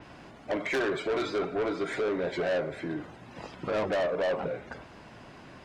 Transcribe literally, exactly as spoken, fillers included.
I'm curious, what is the what is the feeling that you have if you well, about about that?